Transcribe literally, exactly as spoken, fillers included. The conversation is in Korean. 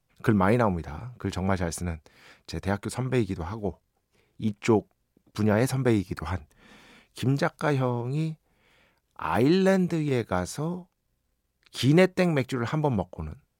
글 많이 나옵니다. 글 정말 잘 쓰는 제 대학교 선배이기도 하고 이쪽 분야의 선배이기도 한 김 작가 형이 아일랜드에 가서 기네땡 맥주를 한번 먹고는